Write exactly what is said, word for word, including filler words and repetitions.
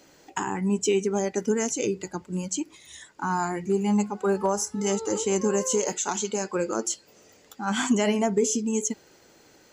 আর নিচে এই যে ভাইয়াটা ধরে আছে এইটা কাপড় নিয়েছি। আর লিলেনের কাপড়ের গজ যেটা সে ধরেছে একশো আশি টাকা করে গজ, জানি না বেশি নিয়েছে।